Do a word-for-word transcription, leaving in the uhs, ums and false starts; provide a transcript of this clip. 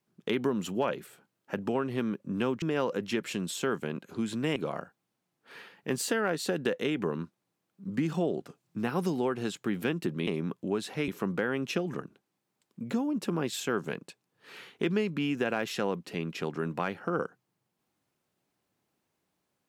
Abram's wife, had borne him no male Egyptian servant whose name Hagar. And Sarai said to Abram, Behold, now the Lord has prevented me name was Hagar from bearing children. Go into my servant. It may be that I shall obtain children by her.